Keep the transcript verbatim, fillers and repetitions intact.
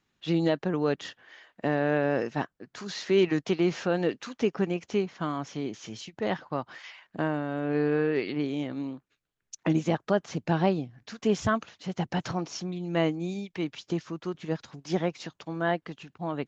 J'ai une Apple Watch. Heu, enfin, tout se fait, le téléphone, tout est connecté. Enfin, c'est c'est super, quoi. Heu, les, hem, les AirPods, c'est pareil. Tout est simple. Tu sais, tu as pas trente-six mille manips et puis tes photos, tu les retrouves direct sur ton Mac que tu prends avec